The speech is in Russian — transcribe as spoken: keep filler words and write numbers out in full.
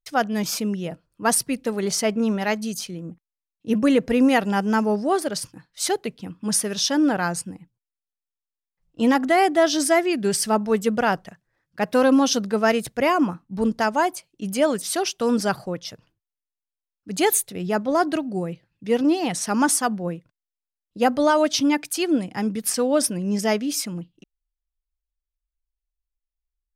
в одной семье, воспитывались одними родителями и были примерно одного возраста, все-таки мы совершенно разные. Иногда я даже завидую свободе брата, который может говорить прямо, бунтовать и делать все, что он захочет. В детстве я была другой, вернее, сама собой. Я была очень активной, амбициозной, независимой